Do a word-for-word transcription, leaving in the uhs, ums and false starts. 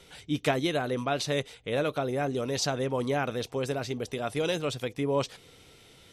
y cayera al embalse en la localidad leonesa de Boñar. Después de las investigaciones de los efectivos